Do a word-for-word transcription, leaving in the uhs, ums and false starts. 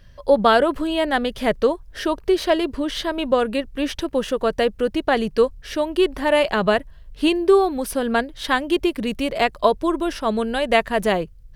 ও বারোভূঁইয়া নামে খ্যাত শক্তিশালী ভূস্বামীবর্গের পৃষ্ঠপোষকতায় প্রতিপালিত সঙ্গীত ধারায় আবার হিন্দু ও মুসলমান সাঙ্গীতিক রীতির এক অপূর্ব সমন্বয় দেখা যায়।